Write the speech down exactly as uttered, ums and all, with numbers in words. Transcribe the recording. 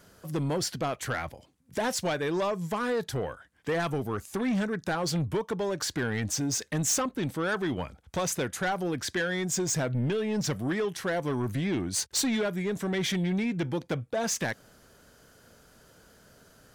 The most about travel. That's why they love Viator. They have over three hundred thousand bookable experiences and something for everyone. Plus, their travel experiences have millions of real traveler reviews, so you have the information you need to book the best activities.